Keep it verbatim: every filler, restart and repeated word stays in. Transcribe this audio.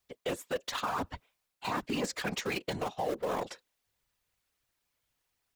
is the top happiest country in the whole world.